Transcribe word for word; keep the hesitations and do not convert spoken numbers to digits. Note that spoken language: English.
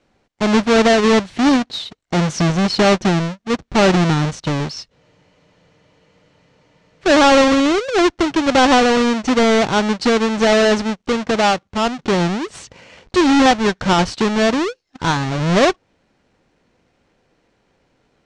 And before that we had Fuchs and Susie Shelton with Party Monsters. For Halloween, we're thinking about Halloween today on the Children's Hour as we think about pumpkins. Do you have your costume ready? I hope